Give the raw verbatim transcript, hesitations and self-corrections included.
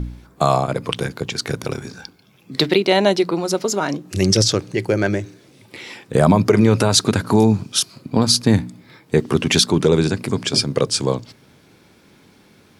a reportérka České televize. Dobrý den a děkuji moc za pozvání. Není za co, děkujeme my. Já mám první otázku takovou vlastně, jak pro tu Českou televizi taky občas jsem pracoval.